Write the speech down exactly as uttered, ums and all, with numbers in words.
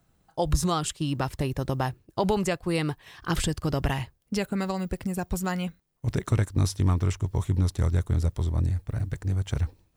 obzvlášť iba v tejto dobe. Obom ďakujem a všetko dobré. Ďakujeme veľmi pekne za pozvanie. O tej korektnosti mám trošku pochybnosti, ale ďakujem za pozvanie. Prajem pekný večer.